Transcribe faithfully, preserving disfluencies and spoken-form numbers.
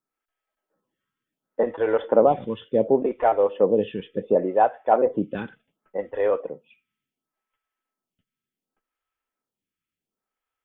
Entre los trabajos que ha publicado sobre su especialidad cabe citar, entre otros.